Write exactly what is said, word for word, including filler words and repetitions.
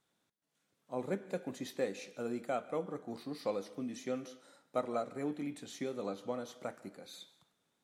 El repte consisteix a dedicar prou recursos a les condicions per a la reutilització de les bones pràctiques.